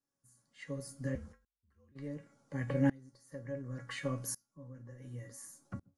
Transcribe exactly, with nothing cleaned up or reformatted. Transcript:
shows that Grolier patronized several workshops over the years.